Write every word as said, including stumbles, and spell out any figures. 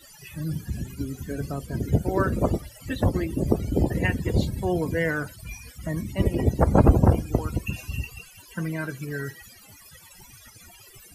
We read about that before. Physically, the head gets full of air, and any, any warp coming out of here